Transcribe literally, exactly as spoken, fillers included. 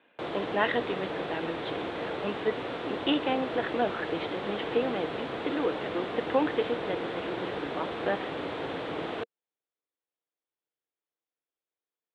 Und nachher tun wir zusammen chillen. Und was ich eigentlich möchte, ist, dass wir viel mehr weiter schauen. Weil der Punkt ist jetzt, wenn wir über Waffen